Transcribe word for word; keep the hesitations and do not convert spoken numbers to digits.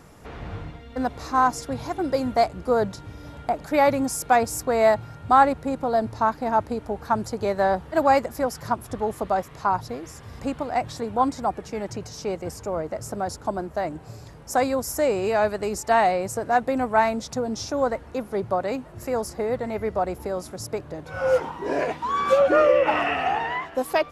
In the past, we haven't been that good at creating a space where Māori people and Pākehā people come together in a way that feels comfortable for both parties. People actually want an opportunity to share their story. That's the most common thing. So you'll see over these days that they've been arranged to ensure that everybody feels heard and everybody feels respected. The fact